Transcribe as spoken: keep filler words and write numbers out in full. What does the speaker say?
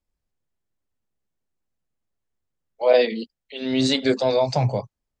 Ouais, une, une musique de temps en temps, quoi.